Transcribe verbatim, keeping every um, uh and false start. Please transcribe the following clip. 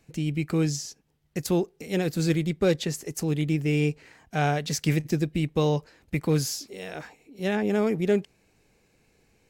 because it's all, you know, it was already purchased. It's already there. Uh, just give it to the people because, yeah, yeah, you know, we don't.